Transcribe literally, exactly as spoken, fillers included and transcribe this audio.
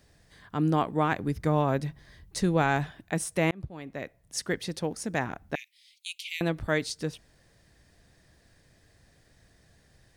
I'm not right with God, to a, a standpoint that Scripture talks about, that you can approach the